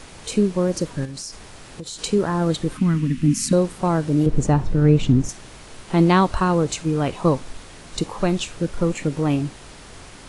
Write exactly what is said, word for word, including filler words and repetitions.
Two words of hers, which two hours before would have been so far beneath his aspirations, had now power to relight hope, to quench reproach or blame.